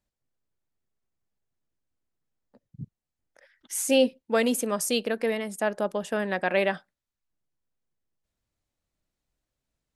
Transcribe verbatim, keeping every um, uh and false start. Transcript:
Sí, buenísimo, sí, creo que voy a necesitar tu apoyo en la carrera.